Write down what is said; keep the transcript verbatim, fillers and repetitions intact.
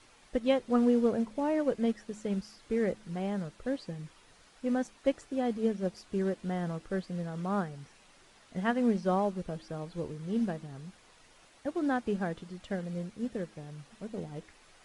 But yet when we will inquire what makes the same spirit man or person, we must fix the ideas of spirit, man, or person in our minds, and having resolved with ourselves what we mean by them, it will not be hard to determine in either of them, or the like,